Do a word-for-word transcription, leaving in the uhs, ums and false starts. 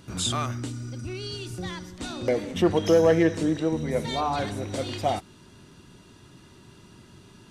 Uh. We have triple threat right here, three dribbles. We have live at the top.